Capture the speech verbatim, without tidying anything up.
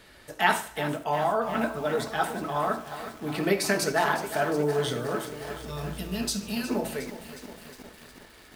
F and R on it, the letters F and R. We can make sense of that, Federal Reserve. Um, and then some animal figures.